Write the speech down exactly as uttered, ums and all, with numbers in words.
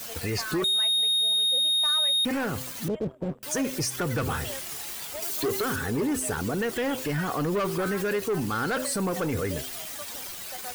रेस्टुरेन्टमै घुमेछ कि तामै किन म चाहिँ स्तब्ध भए। त्यो त हामीले सामान्यतया त्यहाँ अनुभव गर्ने गरेको मानकसम्म पनि होइन।